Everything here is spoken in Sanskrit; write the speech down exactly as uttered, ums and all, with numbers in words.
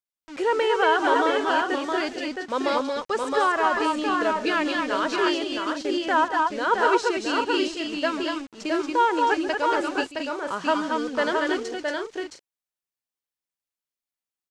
शीघ्रमेव मम उपस्कारादीनि द्रव्याणि नाशयेत् चिन्ता न भविष्यति इति इदं चिन्तानिवर्तकम् अस्ति। अहं नूतनं फ्रिज्